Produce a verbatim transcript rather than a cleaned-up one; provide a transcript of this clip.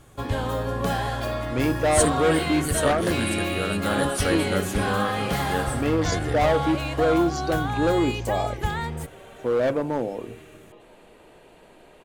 May thou Siyempre, be prominent, mayst thou be praised and glorified forevermore.